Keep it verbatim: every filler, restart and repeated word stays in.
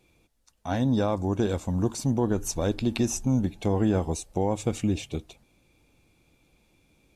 Ein Jahr wurde er vom Luxemburger Zweitligisten Viktoria Rosport verpflichtet.